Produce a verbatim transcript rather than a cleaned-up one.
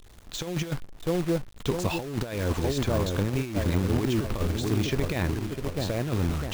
Soldier, soldier, took the whole day over this task, and in the evening the witch proposed that he should again say another night.